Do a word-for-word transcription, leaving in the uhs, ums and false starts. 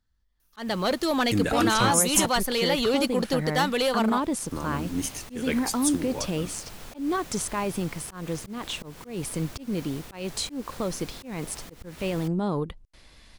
அந்த மருத்துவமனைக்கு போனா வீடு வாசலை எல்லாம் எழுதி கொடுத்து விட்டு தான் வெளியே வரணும். Using her own good taste and not disguising Cassandra's natural grace and dignity by a too close adherence to the prevailing mode.